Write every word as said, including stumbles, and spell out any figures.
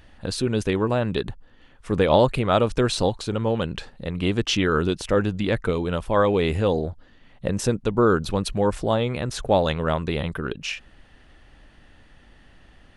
as soon as they were landed, for they all came out of their sulks in a moment, and gave a cheer that started the echo in a faraway hill, and sent the birds once more flying and squalling round the anchorage.